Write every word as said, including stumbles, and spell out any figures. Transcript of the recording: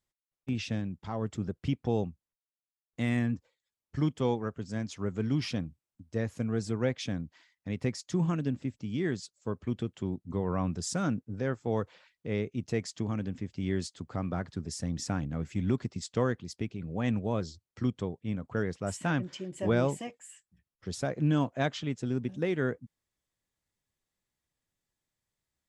power to the people. And Pluto represents revolution, death and resurrection. And it takes two hundred fifty years for Pluto to go around the sun. Therefore, uh, it takes two hundred fifty years to come back to the same sign. Now, if you look at historically speaking, when was Pluto in Aquarius last time? seventeen seventy-six. Well, precise. No, actually, it's a little bit later.